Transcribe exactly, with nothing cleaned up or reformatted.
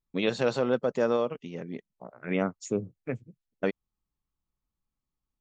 Yo era solo el pateador y había, había, sí, había